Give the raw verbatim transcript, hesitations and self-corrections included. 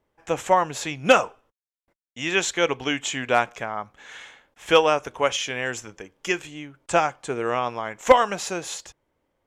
the pharmacy? No. You just go to blue chew dot com, fill out the questionnaires that they give you, talk to their online pharmacist,